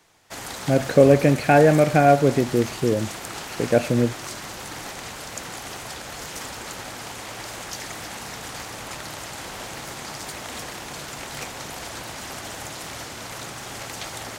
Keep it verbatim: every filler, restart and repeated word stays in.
Mae'r coleg yn cau am yr haf wedi dydd Llun, fe gallwn ni